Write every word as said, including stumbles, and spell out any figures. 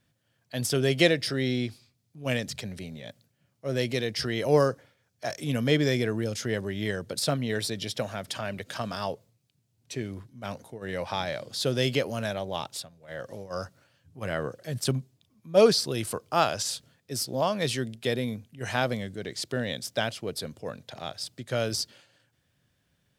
And so they get a tree when it's convenient, or they get a tree, or, uh, you know, maybe they get a real tree every year, but some years they just don't have time to come out to Mount Corey, Ohio. So they get one at a lot somewhere or whatever. And so mostly for us, as long as you're getting, you're having a good experience, that's what's important to us, because